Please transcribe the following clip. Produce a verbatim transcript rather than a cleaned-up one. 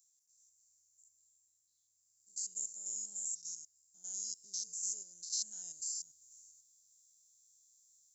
У тебя твои мозги, мои уже дело начинаются.